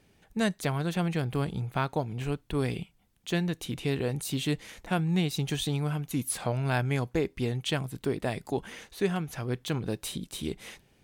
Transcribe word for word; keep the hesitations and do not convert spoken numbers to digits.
那讲完之后，下面就很多人引发共鸣，就说对，真的体贴的人，其实他们内心就是因为他们自己从来没有被别人这样子对待过，所以他们才会这么的体贴。